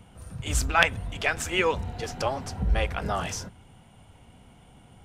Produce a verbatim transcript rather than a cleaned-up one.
He's blind. He can't see you. Just don't make a noise.